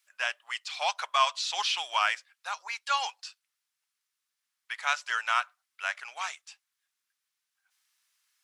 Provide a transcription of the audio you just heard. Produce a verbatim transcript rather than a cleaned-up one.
that we talk about social-wise that we don't, because they're not black and white.